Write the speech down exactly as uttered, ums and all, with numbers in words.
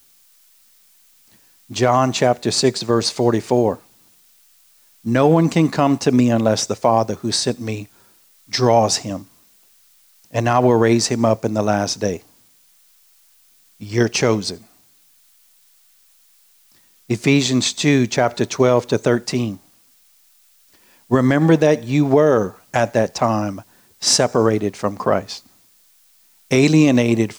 John chapter six, verse forty-four. No one can come to me unless the Father who sent me draws him, and I will raise him up in the last day. You're chosen. Ephesians two, chapter twelve to thirteen. Remember that you were at that time separated from Christ, alienated